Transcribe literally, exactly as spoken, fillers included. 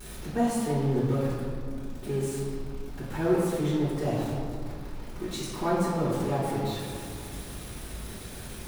The best thing in the book is the poet's vision of death, which is quite above the average.